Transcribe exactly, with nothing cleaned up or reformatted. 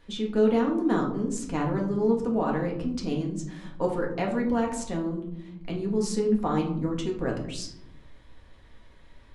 As you go down the mountain, scatter a little of the water it contains over every black stone, and you will soon find your two brothers.